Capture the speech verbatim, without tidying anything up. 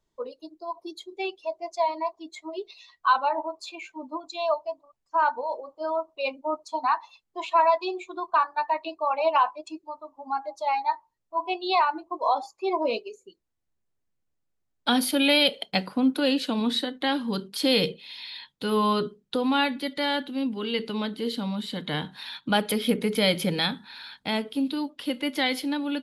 করি, কিন্তু ও কিছুতেই খেতে চায় না কিছুই। আবার হচ্ছে শুধু যে ওকে দুধ খাওয়াবো ওতে ওর পেট ভরছে না, তো সারাদিন শুধু কান্নাকাটি করে, রাতে ঠিক মতো ঘুমাতে চায় না। ওকে নিয়ে আমি খুব অস্থির হয়ে গেছি। আসলে এখন তো এই সমস্যাটা হচ্ছে। তো তোমার যেটা তুমি বললে, তোমার যে সমস্যাটা, বাচ্চা খেতে চাইছে না, আহ, কিন্তু খেতে চাইছে না বলে